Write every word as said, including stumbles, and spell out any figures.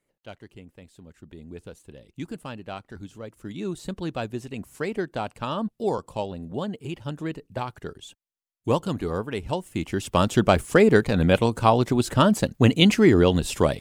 Doctor King, thanks so much for being with us today. You can find a doctor who's right for you simply by visiting Froedtert dot com or calling one eight hundred doctors. Welcome to our Everyday Health feature sponsored by Froedtert and the Medical College of Wisconsin. When injury or illness strikes,